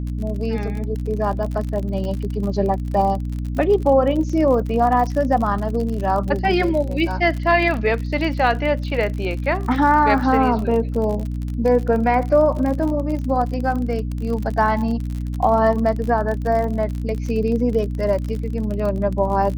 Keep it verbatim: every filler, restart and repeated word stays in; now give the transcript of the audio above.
Movie तो हुँ। मुझे इतनी ज़्यादा पसंद नहीं है क्योंकि मुझे लगता है बड़ी बोरिंग सी होती है और आजकल ज़माना भी नहीं रहा अच्छा मूवी ये देखने मूवी का। से अच्छा ये वेब सीरीज़ ज़्यादा अच्छी रहती है क्या? हाँ, वेब हाँ, सीरीज़ में भी? बिल्कुल। बिल्कुल, मैं तो मैं तो मूवीज़ बहुत ही कम देखती हूँ, पता नहीं और मैं तो ज़्यादातर नेटफ्लिक्स सीरीज़ ही देखते रहती हूँ क्योंकि मुझे उनमें बहुत